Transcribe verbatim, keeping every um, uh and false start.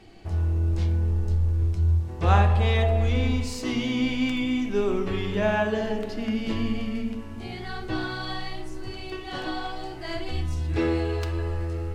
Why can't we see the reality? In our minds we know that it's true.